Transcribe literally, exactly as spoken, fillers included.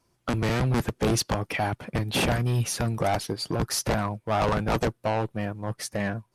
A man with a baseball cap and shiny sunglasses looks down while another bald man looks down.